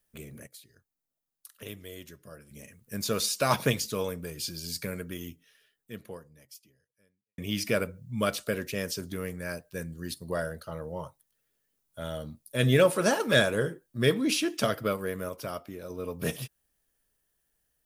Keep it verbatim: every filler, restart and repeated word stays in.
game next year, a major part of the game. And so stopping stolen bases is going to be important next year. And he's got a much better chance of doing that than Reese McGuire and Connor Wong. Um, and, you know, for that matter, maybe we should talk about Raimel Tapia a little bit.